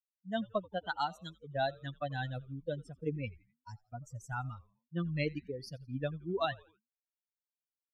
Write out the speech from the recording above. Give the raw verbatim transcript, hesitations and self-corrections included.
ng pagtataas ng edad ng pananagutan sa krimen at pagsasama ng Medicare sa bilangguan.